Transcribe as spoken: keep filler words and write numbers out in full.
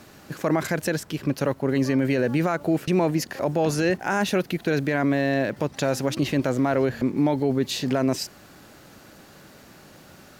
W formach harcerskich my co roku organizujemy wiele biwaków, zimowisk, obozy, a środki, które zbieramy podczas właśnie Święta Zmarłych mogą być dla nas